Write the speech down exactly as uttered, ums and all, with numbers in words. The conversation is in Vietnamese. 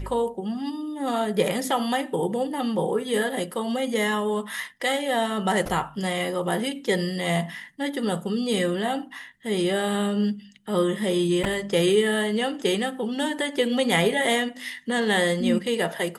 cô cũng ờ, giảng xong mấy buổi, bốn năm buổi gì đó, thầy cô mới giao cái ờ, bài tập nè, rồi bài thuyết trình nè, nói chung là cũng nhiều lắm. Thì ờ, ừ thì ờ, chị ờ, nhóm chị nó cũng nói tới chân mới nhảy đó em, nên là nhiều khi gặp thầy